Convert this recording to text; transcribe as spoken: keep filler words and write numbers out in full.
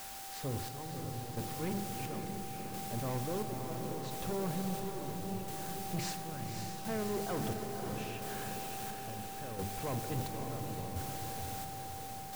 So Saul did a great jump, and although the claws tore him through, he sprang entirely out of the bush and fell plump into the ground.